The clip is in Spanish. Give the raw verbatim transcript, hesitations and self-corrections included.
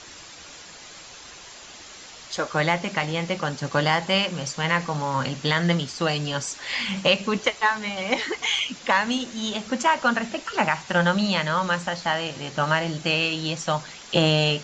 Chocolate caliente con chocolate me suena como el plan de mis sueños. Escúchame, Cami, y escucha, con respecto a la gastronomía, ¿no? Más allá de, de tomar el té y eso, eh,